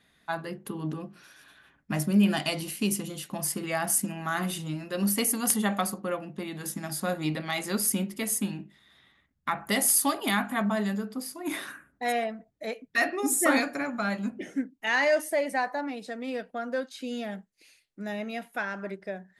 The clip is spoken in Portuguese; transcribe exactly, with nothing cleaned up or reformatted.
nada e tudo. Mas, menina, é difícil a gente conciliar, assim, uma agenda. Não sei se você já passou por algum período assim na sua vida, mas eu sinto que, assim, até sonhar trabalhando, eu tô sonhando. É, é, Até no sonho eu então, trabalho. ah, eu sei exatamente, amiga, quando eu tinha, né, minha fábrica.